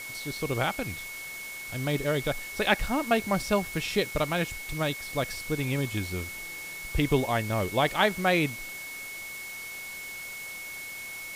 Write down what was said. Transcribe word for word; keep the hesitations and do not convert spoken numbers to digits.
It's just sort of happened. I made Eric die. It's like, I can't make myself for shit, but I managed to make, like, splitting images of people I know. Like, I've made...